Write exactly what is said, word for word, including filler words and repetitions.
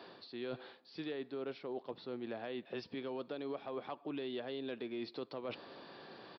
siyo sidii ay doorasho u qabsoomi lahayd xisbiga wadani waxa uu xaq u leeyahay in la dhageysto tabash